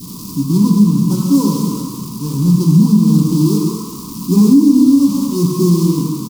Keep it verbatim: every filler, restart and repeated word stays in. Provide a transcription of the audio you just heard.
Vivimos en un espacio realmente muy negativo y ahí venimos este,